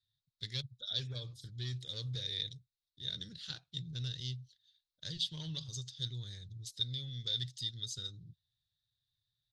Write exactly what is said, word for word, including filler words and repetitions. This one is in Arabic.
بجد عايز اقعد في البيت اربي عيال. يعني من حقي ان انا ايه، اعيش معاهم لحظات حلوة. يعني مستنيهم بقالي كتير مثلا.